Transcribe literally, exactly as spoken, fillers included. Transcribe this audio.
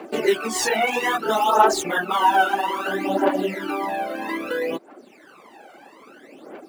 They can say I've lost my mind.